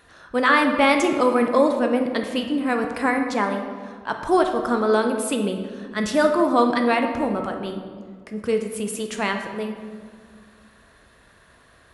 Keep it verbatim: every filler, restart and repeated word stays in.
When I am bending over an old woman and feeding her with currant jelly, a poet will come along and see me, and he'll go home and write a poem about me," concluded Cece triumphantly.